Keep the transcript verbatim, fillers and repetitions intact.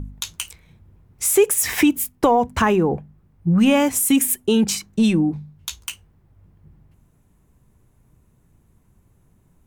Six feet tall tile wear six inch heel.